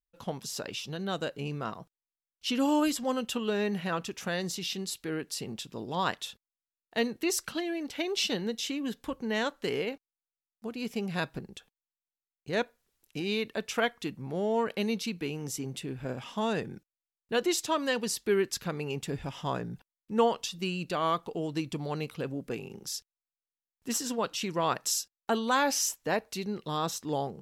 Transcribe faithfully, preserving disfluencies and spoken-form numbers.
conversation, another email. She'd always wanted to learn how to transition spirits into the light. And this clear intention that she was putting out there, what do you think happened? Yep, it attracted more energy beings into her home. Now, this time there were spirits coming into her home, not the dark or the demonic level beings. This is what she writes. Alas, that didn't last long.